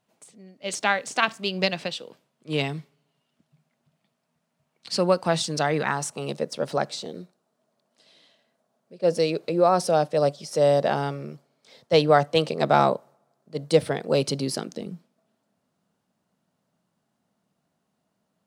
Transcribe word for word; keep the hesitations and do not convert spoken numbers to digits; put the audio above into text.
it starts stops being beneficial. Yeah. So what questions are you asking if it's reflection? Because you, you also, I feel like you said um, that you are thinking about the different way to do something.